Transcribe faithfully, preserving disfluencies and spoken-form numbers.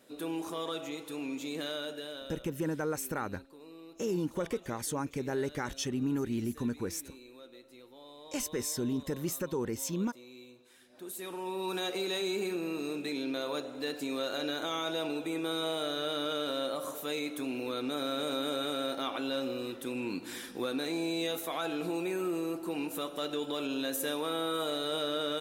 Perché viene dalla strada e in qualche caso anche dalle carceri minorili come questo. E spesso l'intervistatore si immagina تسرون إليهم بالمودة وأنا أعلم بما أخفيتم وما أعلنتم ومن يفعله منكم فقد ضل سواء